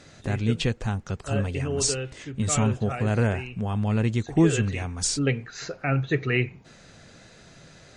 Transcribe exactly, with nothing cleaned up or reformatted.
yetarlicha tanqid qilmaganmiz. Inson huquqlari muammolariga ko'z yumganmiz.